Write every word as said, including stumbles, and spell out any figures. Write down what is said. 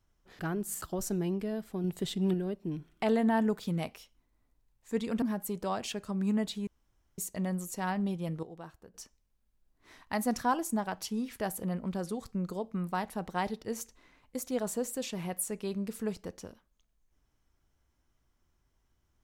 Ganz große Menge von verschiedenen Leuten. Elena Lukinek. Für die Untersuchung hat sie deutsche Communities in den sozialen Medien beobachtet. Ein zentrales Narrativ, das in den untersuchten Gruppen weit verbreitet ist, ist die rassistische Hetze gegen Geflüchtete.